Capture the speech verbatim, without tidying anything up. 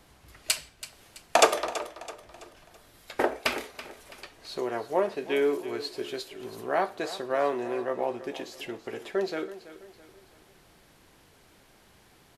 So what I wanted to do was to just wrap this around and then rub all the digits through, but it turns out